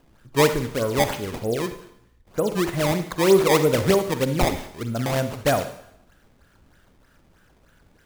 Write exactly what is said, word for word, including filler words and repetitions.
groping for a wrestler's hold, felt his hand close over the hilt of a knife in the man's belt.